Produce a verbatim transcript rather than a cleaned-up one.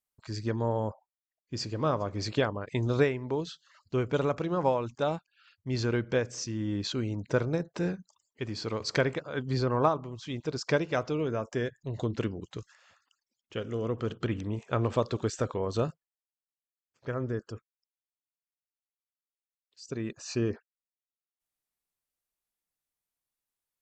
che si chiamò, che si chiamava, che si chiama In Rainbows, dove per la prima volta misero i pezzi su internet e dissero, scarica- misero l'album su internet, scaricatelo e date un contributo. Cioè loro per primi hanno fatto questa cosa e hanno detto, "Stri- sì,